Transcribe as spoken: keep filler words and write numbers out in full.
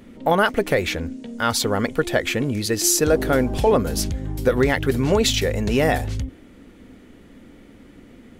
On application, our ceramic protection uses silicone polymers that react with moisture in the air.